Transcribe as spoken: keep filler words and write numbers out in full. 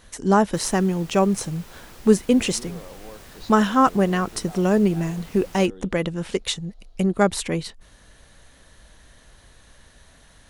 Life of Samuel Johnson was interesting. My heart went out to the lonely man who ate the bread of affliction in Grub Street.